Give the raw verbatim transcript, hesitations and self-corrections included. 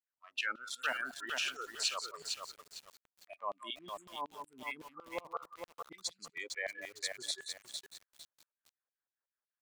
My generous friend reassured herself and on being informed of the name of her lover, instantly abandoned his pursuit.